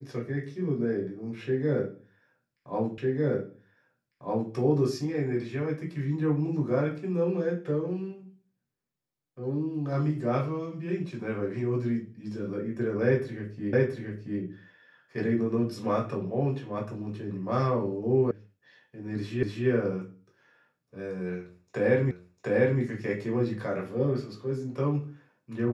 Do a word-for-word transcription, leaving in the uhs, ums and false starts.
Só que é aquilo, né? Ele não chega ao, chega ao todo, assim, a energia vai ter que vir de algum lugar que não é tão, tão amigável ao ambiente, né? Vai vir outra hidre- hidrelétrica que, elétrica que, querendo ou não, desmata um monte, mata um monte de animal, ou energia, energia térmica, térmica, que é queima de carvão, essas coisas. Então, de